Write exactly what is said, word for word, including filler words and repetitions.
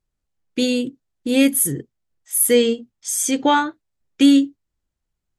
B 椰子，C 西瓜，D